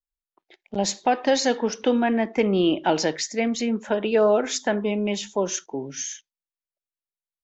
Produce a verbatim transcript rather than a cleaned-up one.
Les potes acostumen a tenir els extrems inferiors també més foscos.